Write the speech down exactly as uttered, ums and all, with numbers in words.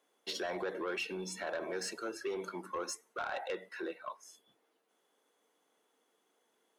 English-language versions had a musical theme composed by Ed Kelleyhouse.